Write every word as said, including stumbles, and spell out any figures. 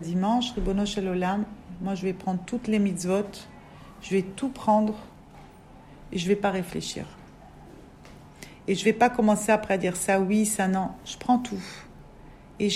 Dimanche, Ribono Shel Olam, moi je vais prendre toutes les mitzvot, je vais tout prendre et je ne vais pas réfléchir. Et je ne vais pas commencer après à dire ça oui, ça non. Je prends tout.